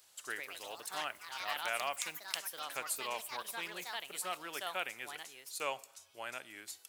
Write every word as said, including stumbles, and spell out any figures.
Scrapers all the time. Not a bad option. Cuts it off, Cuts it off more cleanly, but it's not really cutting, is it? So why not use